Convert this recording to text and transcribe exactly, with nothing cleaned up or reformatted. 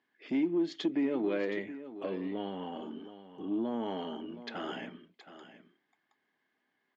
He was to be away a long, long time.